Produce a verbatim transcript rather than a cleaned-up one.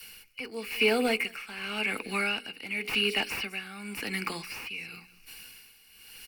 It will feel like a cloud or aura of energy that surrounds and engulfs you.